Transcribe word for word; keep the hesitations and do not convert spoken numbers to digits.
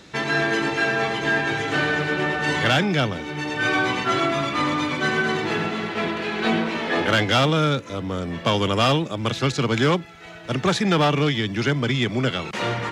Gran Gala. Gran Gala amb en Pau de Nadal, en Marcel Cervelló, en Plàcid Navarro i en Josep Maria Monegal.